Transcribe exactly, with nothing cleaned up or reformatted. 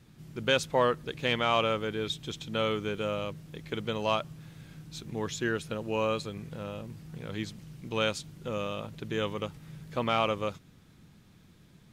The best part that came out of it is just to know that uh, it could have been a lot more serious than it was, and um, you know, he's blessed uh, to be able to come out of a